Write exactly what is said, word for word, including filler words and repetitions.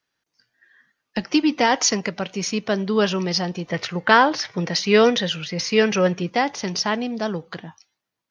Activitats en què participen dues o més entitats locals, fundacions, associacions o entitats sense ànim de lucre.